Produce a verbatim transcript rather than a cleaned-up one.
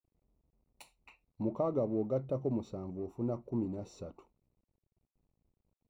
mukaaga bw'ogattako musanvu ofuna kkumi na ssatu.